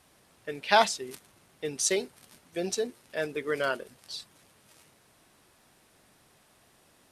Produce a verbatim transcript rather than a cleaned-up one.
and Cassie in Saint Vincent and the Grenadines.